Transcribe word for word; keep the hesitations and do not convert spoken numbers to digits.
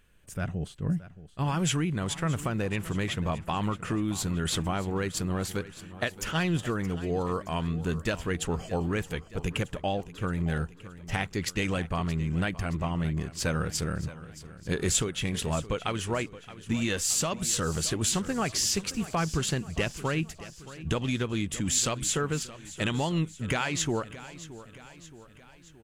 It's that whole story. That whole story. Oh, I was reading. I was trying to find that information about bomber crews and their survival rates and the rest of it. At times during the war, um, the death rates were horrific, but they kept altering their tactics, daylight bombing, nighttime bombing, et cetera, et cetera. And so it changed a lot. But I was right. The uh, subservice, it was something like sixty-five percent death rate, W W two subservice, and among guys who are